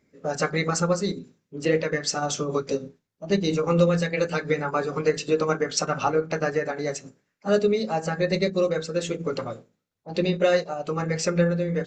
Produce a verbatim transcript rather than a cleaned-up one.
বা চাকরির পাশাপাশি নিজের একটা ব্যবসা শুরু করতে। তাতে কি যখন তোমার চাকরিটা থাকবে না বা যখন দেখছি যে তোমার ব্যবসাটা ভালো একটা দাঁড়িয়ে দাঁড়িয়ে আছে, তাহলে তুমি আহ, চাকরি থেকে পুরো ব্যবসাতে সুইচ করতে পারো। আর তুমি প্রায় আহ, তোমার ম্যাক্সিমাম টাইমে তুমি